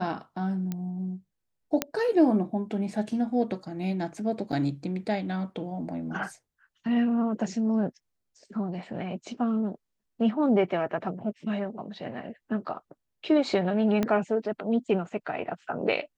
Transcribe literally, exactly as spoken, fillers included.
あ、あの、北海道の本当に先の方とかね、夏場とかに行ってみたいなとは思いまあ、す。それは私も、そうですね。一番、日本でって言われたら多分北海道かもしれないです。なんか、九州の人間からするとやっぱ未知の世界だったんで、